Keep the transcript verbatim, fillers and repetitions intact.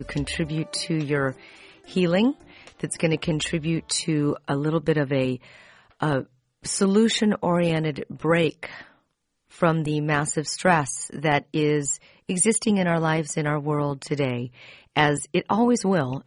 contribute to your healing, that's going to contribute to a little bit of a, a solution-oriented break from the massive stress that is existing in our lives, in our world today, as it always will,